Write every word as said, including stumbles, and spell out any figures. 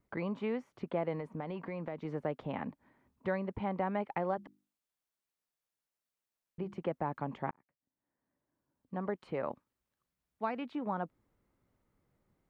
green juice to get in as many green veggies as I can. During the pandemic, I let the to get back on track. Number two, why did you want to